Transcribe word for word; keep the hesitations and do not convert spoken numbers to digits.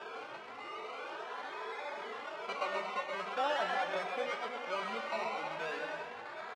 Потому что